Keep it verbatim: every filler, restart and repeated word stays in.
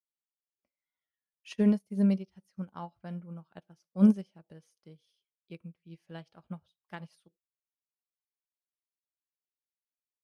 Schön ist diese Meditation auch, wenn du noch etwas unsicher bist, dich irgendwie vielleicht auch noch gar nicht so